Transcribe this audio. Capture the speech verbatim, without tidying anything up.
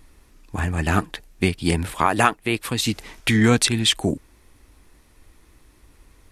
hvor han var langt væk hjemmefra, langt væk fra sit dyre teleskop.